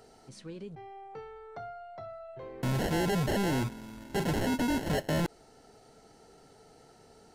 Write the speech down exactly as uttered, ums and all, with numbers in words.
It's rated It's rated G.